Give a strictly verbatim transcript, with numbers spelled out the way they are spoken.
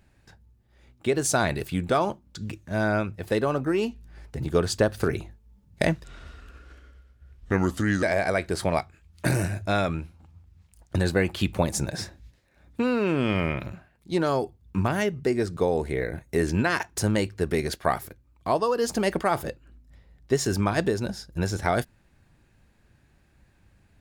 Get it signed. If you don't, um, if they don't agree, then you go to step three. Okay. Number three. I, I like this one a lot. um, and there's very key points in this. Hmm. You know, my biggest goal here is not to make the biggest profit, although it is to make a profit. This is my business, and this is how I